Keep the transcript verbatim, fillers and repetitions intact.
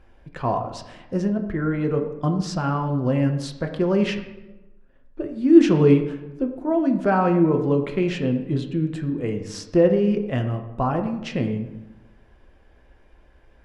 because is in a period of unsound land speculation. But usually, the growing value of location is due to a steady and abiding chain